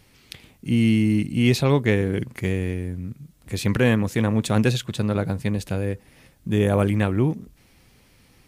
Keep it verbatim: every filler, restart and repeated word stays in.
Y, y es algo que, que, que siempre me emociona mucho. Antes, escuchando la canción esta de, de Avalina Blue,